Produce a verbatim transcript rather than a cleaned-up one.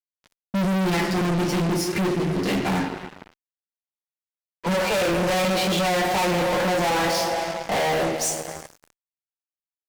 Nie wiem, jak to robić jakby sprytnie tutaj, tak? Okej, okay, wydaje mi się, że fajnie pokazałaś e,